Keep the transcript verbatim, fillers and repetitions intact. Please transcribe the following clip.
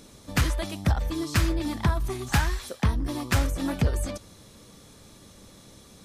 Just like a coffee machine in an outfit, uh, so I'm gonna go somewhere close to